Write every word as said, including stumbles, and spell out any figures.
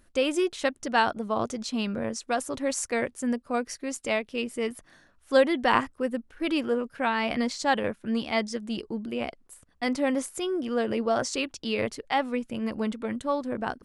Daisy tripped about the vaulted chambers, rustled her skirts in the corkscrew staircases, flirted back with a pretty little cry and a shudder from the edge of the oubliettes, and turned a singularly well-shaped ear to everything that Winterbourne told her about the